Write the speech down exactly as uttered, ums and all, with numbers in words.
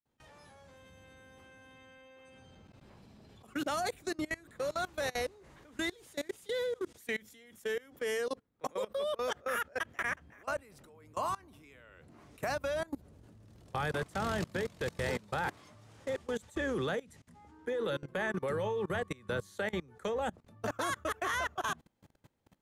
Like the new colour, Ben. It really suits you. Suits you too, Bill. What is going on here? Kevin? By the time Victor came back, it was too late. Bill and Ben were already the same colour.